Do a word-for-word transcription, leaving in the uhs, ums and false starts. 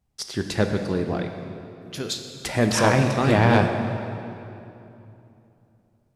You're typically like just tense all the Tight, time, yeah. yeah.